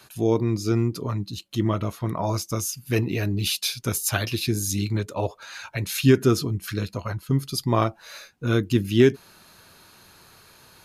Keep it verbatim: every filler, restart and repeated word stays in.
worden sind. Und ich gehe mal davon aus, dass, wenn er nicht das Zeitliche segnet, auch ein viertes und vielleicht auch ein fünftes Mal äh, gewählt